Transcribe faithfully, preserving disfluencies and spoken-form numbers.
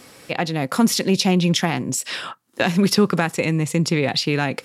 I don't know, constantly changing trends. We talk about it in this interview, actually, like